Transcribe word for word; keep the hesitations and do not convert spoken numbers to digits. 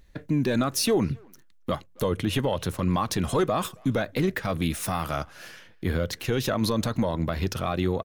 Deppen der Nation. Ja, deutliche Worte von Martin Heubach über L K W-Fahrer. Ihr hört Kirche am Sonntagmorgen bei Hitradio